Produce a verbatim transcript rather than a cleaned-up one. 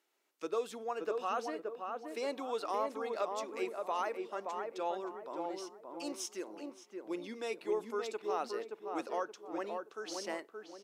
For those who want to deposit, deposit, FanDuel is offering up to a five hundred dollars bonus instantly when you make your first deposit with our twenty percent